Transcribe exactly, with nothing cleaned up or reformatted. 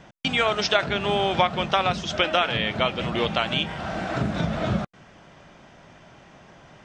Nu știu dacă nu va conta la suspendare galbenul lui Otani.